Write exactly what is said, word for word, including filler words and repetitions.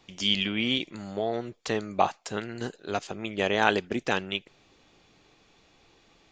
Di Louis Mountbatten, la famiglia reale britannica